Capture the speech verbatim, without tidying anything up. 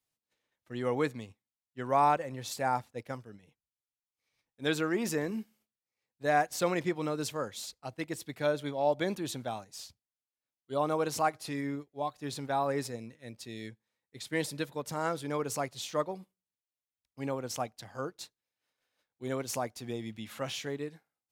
For you are with me. Your rod and your staff, they comfort me. And there's a reason that so many people know this verse. I think it's because we've all been through some valleys. We all know what it's like to walk through some valleys and, and to experience some difficult times. We know what it's like to struggle. We know what it's like to hurt. We know what it's like to maybe be frustrated.